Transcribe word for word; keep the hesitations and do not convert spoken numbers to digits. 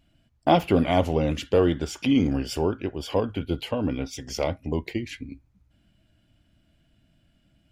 After an avalanche buried the skiing resort, it was hard to determine its exact location.